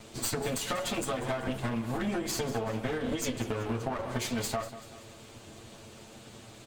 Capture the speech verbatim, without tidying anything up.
So constructions like that become really simple and very easy to build with what Christian is talking about.